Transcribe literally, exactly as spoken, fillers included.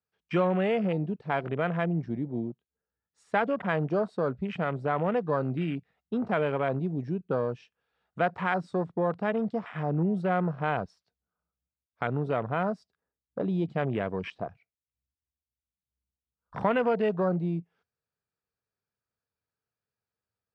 جامعه هندو تقریبا همین جوری بود. صد و پنجاه سال پیش هم زمان گاندی این طبقه بندی وجود داشت و تأسف بارتر این که هنوزم هست. هنوزم هست ولی یکم یواشتر. خانواده گاندی